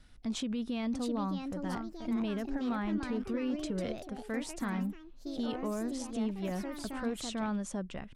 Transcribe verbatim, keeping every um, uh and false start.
And she began to long for that, and made up her mind to agree to it the first time he or Stevia approached her on the subject.